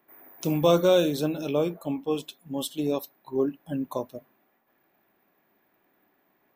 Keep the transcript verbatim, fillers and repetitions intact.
Tumbaga is an alloy composed mostly of gold and copper.